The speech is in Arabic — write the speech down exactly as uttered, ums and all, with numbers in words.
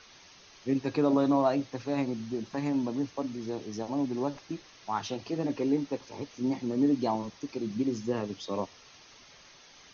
انت كده الله ينور عليك، انت فاهم الد- فاهم ما بين فرق ز- زمان ودلوقتي. وعشان كده انا كلمتك في حته ان احنا نرجع ونفتكر الجيل الذهبي بصراحه.